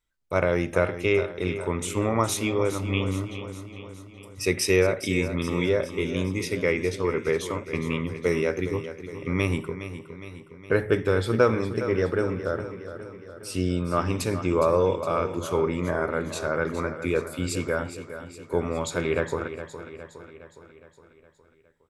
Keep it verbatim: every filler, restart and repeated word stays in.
para evitar que el consumo masivo de los niños se exceda y disminuya el índice que hay de sobrepeso en niños pediátricos en México. Respecto a eso, también te quería preguntar si no has incentivado a tu sobrina a realizar alguna actividad física, como salir a correr.